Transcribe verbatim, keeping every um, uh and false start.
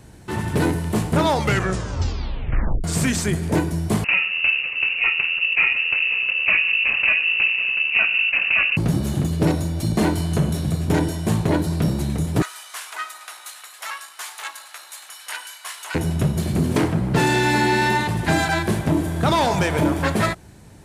Come on, baby. C C. Come on, baby, now.